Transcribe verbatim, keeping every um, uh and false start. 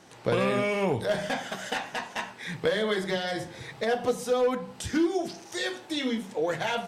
But, but anyways, guys, episode two fifty. We we're half